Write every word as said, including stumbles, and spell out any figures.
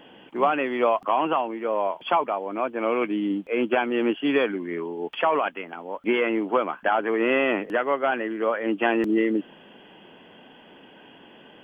သူကနေပြီးတော့ခေါင်းဆောင်ပြီးတော့ရှောက်တာပေါ့နော်ကျွန်တော်တို့ဒီအိမ်ချမ်းမြေမရှိတဲ့လူတွေကိုရှောက်လာတင်တာပေါ့ K N U ဖွဲ့မှာဒါဆိုရင်ရပ်ကွက်ကနေပြီးတော့အိမ်ချမ်းမြေ